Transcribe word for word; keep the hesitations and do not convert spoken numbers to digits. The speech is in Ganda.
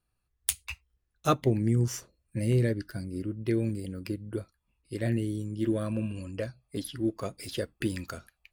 Apple mmyufu naye erabika ng'eruddewo ng'enogeddwa era n'eyingirwamu munda ekiwuka ekya ppinka.